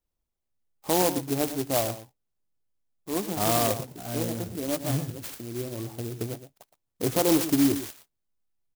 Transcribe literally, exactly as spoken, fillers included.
هو بالجهاز بتاعه روح اه هتفرق مثلا مليون ولا حاجة كده، الفرق مش كبير.